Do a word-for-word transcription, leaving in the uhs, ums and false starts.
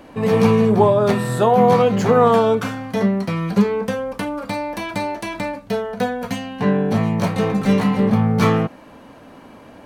He was on a drunk.